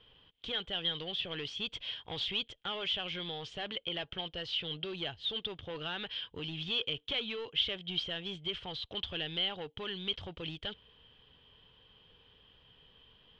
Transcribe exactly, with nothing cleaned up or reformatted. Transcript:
qui interviendront sur le site. Ensuite, un rechargement en sable et la plantation d'Oya sont au programme. Olivier Caillot, chef du service défense contre la mer au pôle métropolitain.